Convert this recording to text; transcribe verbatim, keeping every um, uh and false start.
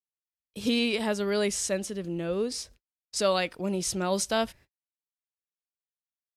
he has a really sensitive nose. So, like, when he smells stuff,